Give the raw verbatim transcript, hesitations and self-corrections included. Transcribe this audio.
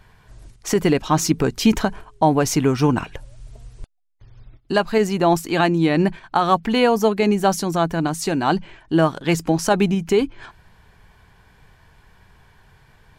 C'étaient les principaux titres, en voici le journal. La présidence iranienne a rappelé aux organisations internationales leur responsabilité